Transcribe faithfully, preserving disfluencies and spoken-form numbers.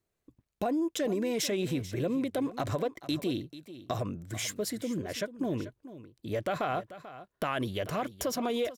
पञ्च निमेषैः विलम्बितम् अभवत् इति अहं विश्वसितुं न शक्नोमि, यतः तानि यथार्थसमये